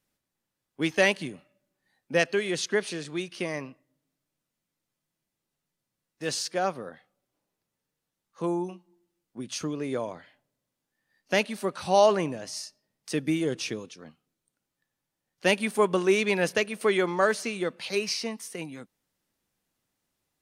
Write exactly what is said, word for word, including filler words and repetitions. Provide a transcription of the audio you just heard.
We thank you that through your scriptures we can discover who we truly are. Thank you for calling us to be your children. Thank you for believing us. Thank you for your mercy, your patience, and your